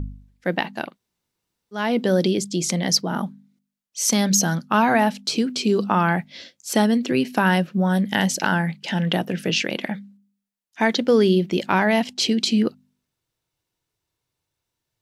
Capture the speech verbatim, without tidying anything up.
for Beko. Reliability is decent as well. Samsung R F two two R seven three five one S R counter depth refrigerator. Hard to believe the R F two two